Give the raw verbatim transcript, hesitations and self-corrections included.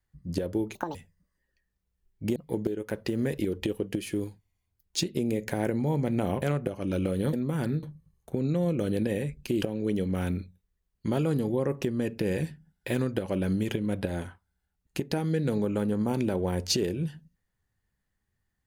Jabugi gin obedo ka timme i otiko ducu ci i nge kare mo manok en odoko lalonyo man kun nongo lonyone ki i tong winyo man ma lonyo woto ki medde en odoko lamiti mada ki tam me nongo lonyo man lawang acel